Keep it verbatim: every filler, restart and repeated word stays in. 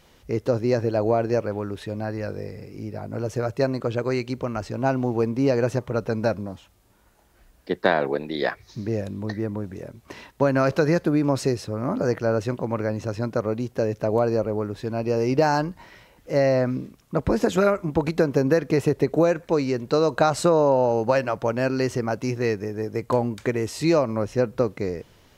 estos días de la Guardia Revolucionaria de Irán. Hola Sebastián, Nico Yacoy, equipo nacional, muy buen día, gracias por atendernos. ¿Qué tal? Buen día. Bien, muy bien, muy bien. Bueno, estos días tuvimos eso, ¿no? La declaración como organización terrorista de esta Guardia Revolucionaria de Irán. Eh, ¿Nos podés ayudar un poquito a entender qué es este cuerpo y en todo caso, bueno, ponerle ese matiz de, de, de, de concreción, ¿no es cierto?, que,